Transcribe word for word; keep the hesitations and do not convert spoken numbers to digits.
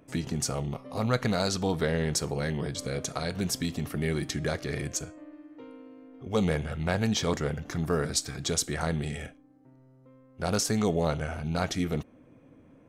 speaking some unrecognizable variants of a language that I've been speaking for nearly two decades. Women, men, and children conversed just behind me. Not a single one, not even